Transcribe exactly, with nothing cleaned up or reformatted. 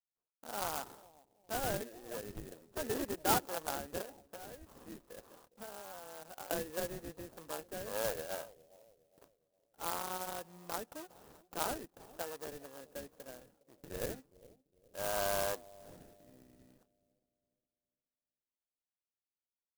Uh, uh, I needed a doctor reminder. Uh, uh, is that need to do some birthdays? Yeah, yeah. Uh, Michael Stark celebrating a birthday today. Okay. Uh,